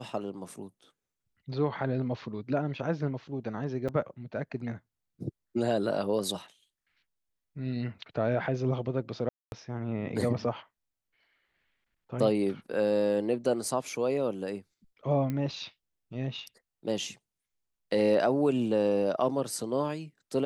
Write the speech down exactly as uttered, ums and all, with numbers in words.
زحل المفروض. زحل المفروض. لا انا مش عايز المفروض، انا عايز اجابه متاكد منها. لا لا، هو زحل. امم كنت عايز الخبطك بصراحه، بس يعني اجابه صح. طيب. طيب آه نبدأ نصعب شوية ولا ايه؟ اه ماشي. ماشي. ماشي. آه أول آه قمر صناعي طلع